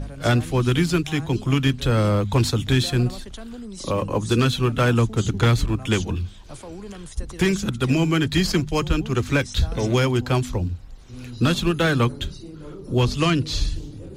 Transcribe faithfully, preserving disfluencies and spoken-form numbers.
and for the recently concluded uh, consultations uh, of the national dialogue at the grassroots level. Things at the moment, it is important to reflect uh, where we come from. National dialogue was launched